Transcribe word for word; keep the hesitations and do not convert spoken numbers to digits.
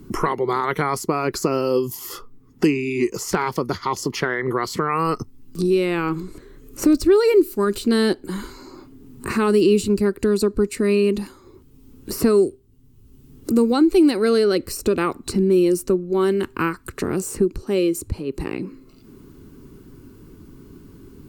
problematic aspects of the staff of the House of Chang restaurant. Yeah. So it's really unfortunate how the Asian characters are portrayed. So the one thing that really like stood out to me is the one actress who plays Pei Pei.